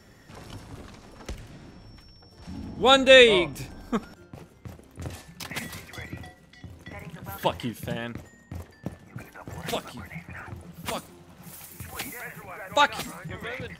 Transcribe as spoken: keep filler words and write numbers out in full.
One digged. Oh. Fuck you, fan. Fuck you. Fuck. Fuck you.